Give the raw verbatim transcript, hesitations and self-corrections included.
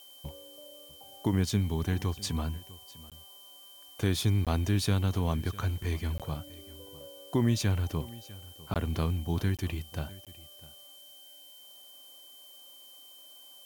꾸며진 모델도 없지만 대신 만들지 않아도 완벽한 배경과 꾸미지 않아도 아름다운 모델들이 있다.